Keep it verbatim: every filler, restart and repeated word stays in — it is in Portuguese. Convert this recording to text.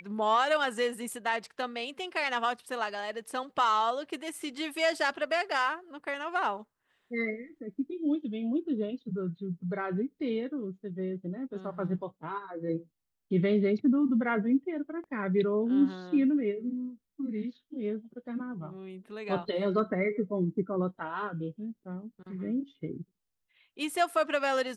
moram, às vezes, em cidade que também tem carnaval, tipo, sei lá, a galera de São Paulo que decide viajar para B H no carnaval. É, aqui tem muito, vem muita gente do, do Brasil inteiro, você vê, assim, né? O pessoal uhum. faz reportagem, e vem gente do, do Brasil inteiro para cá, virou um uhum. destino mesmo, turístico mesmo para carnaval. Muito legal. Hotéis, hotéis ficam, ficam lotados, né? Então, uhum. bem cheio. E se eu for para Belo Horizonte